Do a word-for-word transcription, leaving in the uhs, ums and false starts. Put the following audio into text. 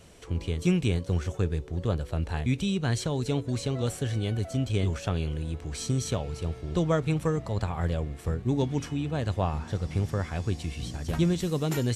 冲天经典总是会被不断的翻拍，与第一版《笑傲江湖》相隔四十年的今天，又上映了一部新《笑傲江湖》，豆瓣评分高达 二点五分。如果不出意外的话，这个评分还会继续下降，因为这个版本的